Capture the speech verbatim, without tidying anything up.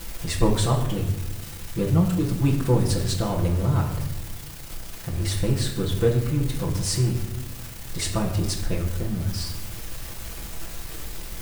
He spoke softly, yet not with a weak voice and a startling laugh, and his face was very beautiful to see, despite its pale thinness.